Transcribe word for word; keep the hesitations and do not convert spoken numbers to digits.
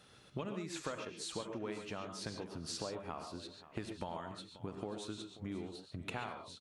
One of these freshets swept away John Singleton's slave houses, his barns, with horses, mules, and cows.